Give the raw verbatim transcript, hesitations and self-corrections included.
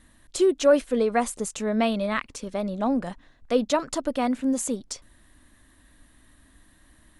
Too joyfully restless to remain inactive any longer, they jumped up again from the seat.